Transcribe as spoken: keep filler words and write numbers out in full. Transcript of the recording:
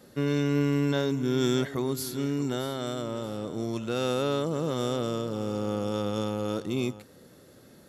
الحسنى أولئك